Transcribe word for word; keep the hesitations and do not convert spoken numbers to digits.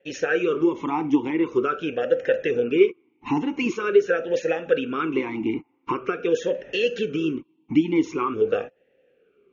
ईसाई और वो अफराद जो गैर खुदा की इबादत करते होंगे हजरत ईसा अलैहिस्सलाम पर ईमान ले आएंगे, हत्ता कि उस वक्त एक ही दीन दीन इस्लाम होगा।